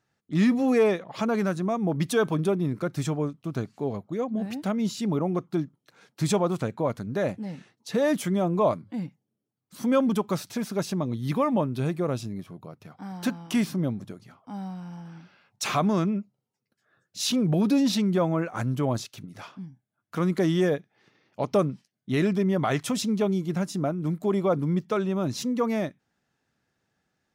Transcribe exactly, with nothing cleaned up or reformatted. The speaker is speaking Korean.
일부에 하나긴 하지만 뭐 밑져야 본전이니까 드셔봐도 될 것 같고요. 뭐 네. 비타민 C 뭐 이런 것들 드셔봐도 될 것 같은데 네. 제일 중요한 건 네. 수면 부족과 스트레스가 심한 거 이걸 먼저 해결하시는 게 좋을 것 같아요. 아. 특히 수면 부족이요. 아. 잠은 신, 모든 신경을 안정화시킵니다. 음. 그러니까 이게 어떤 예를 들면 말초신경이긴 하지만 눈꼬리가 눈밑 떨림은 신경의